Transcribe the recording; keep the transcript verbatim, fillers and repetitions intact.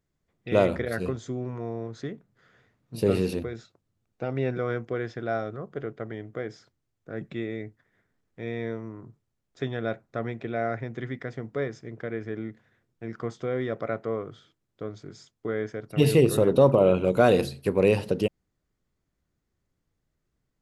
eh, Claro, crea sí, consumo, ¿sí? sí, sí, Entonces, sí. pues también lo ven por ese lado, ¿no? Pero también, pues, hay que em, señalar también que la gentrificación, pues, encarece el, el costo de vida para todos. Entonces, puede ser Sí, también un sí, sobre problema. todo para los locales, que por ahí hasta tienen